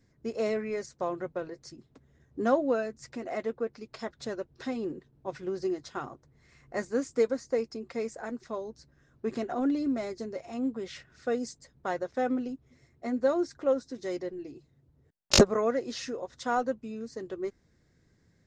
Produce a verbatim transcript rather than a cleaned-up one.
the area's vulnerability. No words can adequately capture the pain of losing a child. As this devastating case unfolds, we can only imagine the anguish faced by the family and those close to Jayden Lee. The broader issue of child abuse and domestic